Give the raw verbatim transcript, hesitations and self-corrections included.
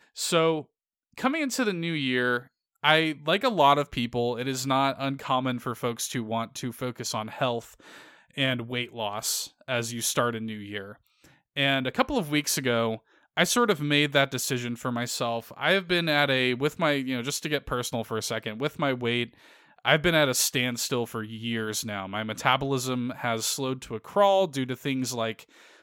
So coming into the new year, I, like a lot of people, it is not uncommon for folks to want to focus on health and weight loss as you start a new year. And a couple of weeks ago, I sort of made that decision for myself. I have been at a, with my, you know, just to get personal for a second, with my weight, I've been at a standstill for years now. My metabolism has slowed to a crawl due to things like